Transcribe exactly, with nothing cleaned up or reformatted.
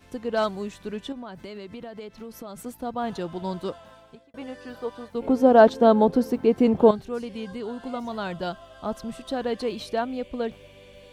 gram uyuşturucu madde ve bir adet ruhsansız tabanca bulundu. iki bin üç yüz otuz dokuz araçla motosikletin kontrol edildiği uygulamalarda altmış üç araca işlem yapılır.